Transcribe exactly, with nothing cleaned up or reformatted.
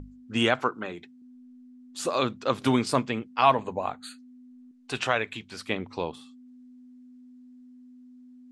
the effort made of, of doing something out of the box to try to keep this game close.